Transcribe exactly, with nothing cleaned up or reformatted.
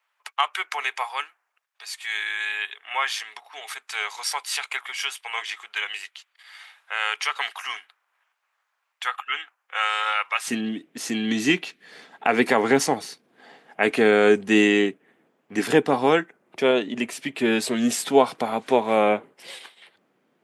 un peu pour les paroles, parce que moi j'aime beaucoup en fait euh, ressentir quelque chose pendant que j'écoute de la musique. Euh, tu vois comme Clown. Tu vois Clown, euh, bah c'est une c'est une musique avec un vrai sens, avec euh, des des vraies paroles. Tu vois, il explique euh, son histoire par rapport à